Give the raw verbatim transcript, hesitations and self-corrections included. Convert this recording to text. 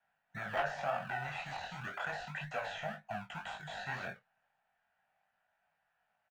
Le bassin bénéficie de précipitations en toute saison.